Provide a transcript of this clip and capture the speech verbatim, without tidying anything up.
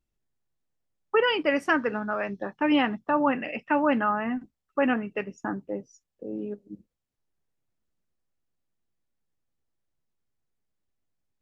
Fueron interesantes los noventa, está bien, está bueno, está bueno, ¿eh? Fueron interesantes, te digo.